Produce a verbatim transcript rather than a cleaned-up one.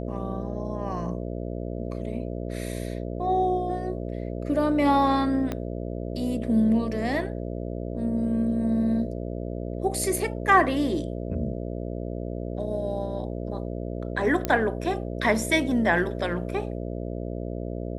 아, 그래? 어, 그러면 이 동물은, 음, 혹시 색깔이, 음. 어, 막, 알록달록해? 갈색인데 알록달록해?